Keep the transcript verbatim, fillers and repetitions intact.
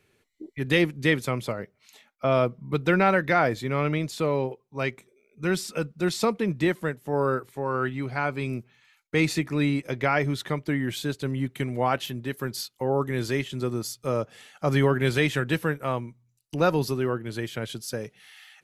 Yeah, Dave Davidson, I'm sorry. Uh, but they're not our guys, you know what I mean? So like there's a, there's something different for for you having basically a guy who's come through your system you can watch in different organizations of this uh of the organization, or different um levels of the organization, I should say.